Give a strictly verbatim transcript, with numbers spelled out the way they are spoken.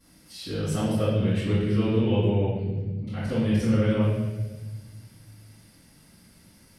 samostatnú väčšiu epizódu, lebo ak tomu nechceme venovať